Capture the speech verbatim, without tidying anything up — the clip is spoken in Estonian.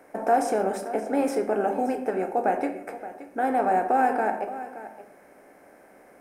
asjaolust, et mees võib olla huvitav ja kobe tükk, naine vajab aega,